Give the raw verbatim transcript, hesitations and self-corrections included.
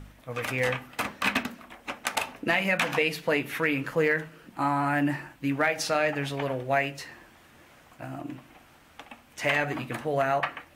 over here. Now you have the base plate free and clear. On the right side there's a little white um, tab that you can pull out.